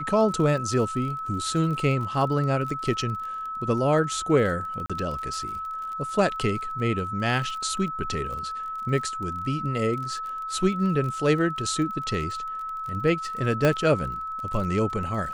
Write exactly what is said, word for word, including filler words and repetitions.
He called to Aunt Zilphy, who soon came hobbling out of the kitchen with a large square of the delicacy, a flat cake made of mashed sweet potatoes, mixed with beaten eggs, sweetened and flavored to suit the taste, and baked in a Dutch oven upon the open hearth.